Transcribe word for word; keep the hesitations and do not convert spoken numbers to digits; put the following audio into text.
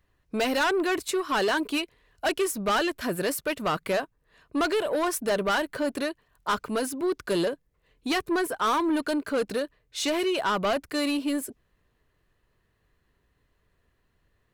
مہران گڑھ چھُ حالانٛکہِ أکِس بالہٕ تھزرَس پٮ۪ٹھ واقعہ مگر اوس دربار خٲطرٕ اکھ مضبوٗط قٕلہٕ یتھ منٛز عام لوٗکَن خٲطرٕ شہری آباد کٲری ہٕنٛز